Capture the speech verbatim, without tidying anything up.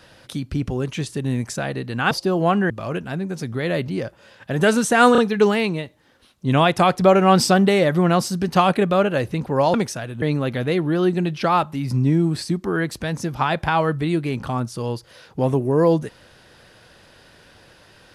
keep people interested and excited. And I'm still wondering about it. And I think that's a great idea. And it doesn't sound like they're delaying it. You know, I talked about it on Sunday. Everyone else has been talking about it. I think we're all excited. Like, are they really going to drop these new, super expensive, high-powered video game consoles while the world